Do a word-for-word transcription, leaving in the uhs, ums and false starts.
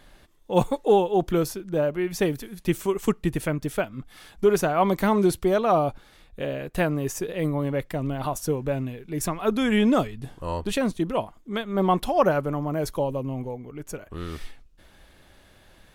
Och, och, och plus det, vi säger till fyrtio till femtiofem. Då är det så här, ja men kan du spela eh, tennis en gång i veckan med Hasse och Benny, liksom, då är du ju nöjd. Ja. Då känns det ju bra. Men, men man tar det även om man är skadad någon gång och lite sådär. Mm.